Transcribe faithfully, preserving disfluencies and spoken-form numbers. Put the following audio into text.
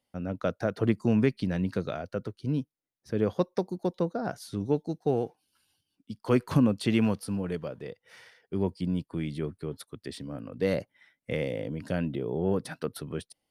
あ、なんかた取り組むべき何かがあった時に、それをほっとくことがすごくこう、一個一個の塵も積もればで動きにくい状況を作ってしまうので、えーみかん量をちゃんと潰して